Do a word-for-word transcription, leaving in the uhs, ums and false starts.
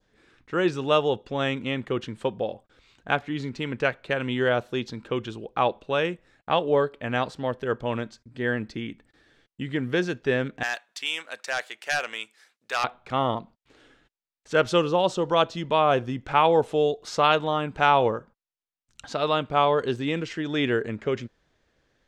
To raise the level of playing and coaching football. After using Team Attack Academy, your athletes and coaches will outplay, outwork, and outsmart their opponents, guaranteed. You can visit them at team attack academy dot com. This episode is also brought to you by the powerful Sideline Power. Sideline Power is the industry leader in coaching.